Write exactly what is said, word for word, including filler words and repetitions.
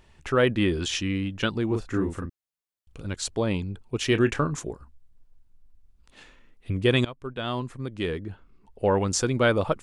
Her ideas she gently withdrew from and explained what she had returned for. In getting up or down from the gig, or when sitting by the hut